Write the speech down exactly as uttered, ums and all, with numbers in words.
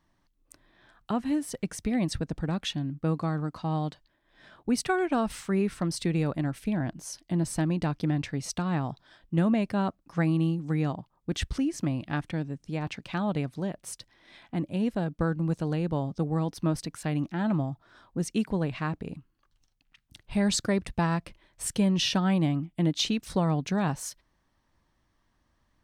Of his experience with the production, Bogard recalled, "We started off free from studio interference in a semi-documentary style, no makeup, grainy, real, which pleased me after the theatricality of Liszt, and Ava, burdened with the label, the world's most exciting animal, was equally happy. Hair scraped back, skin shining, in a cheap floral dress,